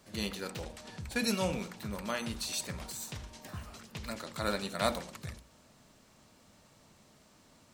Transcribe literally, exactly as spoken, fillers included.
現役だと。それで飲むっていうのを毎日してます。なんか体にいいかなと思って。